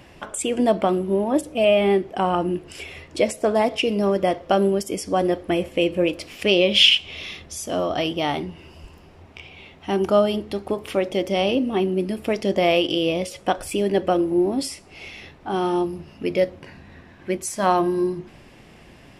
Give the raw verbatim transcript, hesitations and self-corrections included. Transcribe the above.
active na bangus. And um, just to let you know that bangus is one of my favorite fish. So ayan, I'm going to cook for today. My menu for today is paksiw na bangus um, with it, with some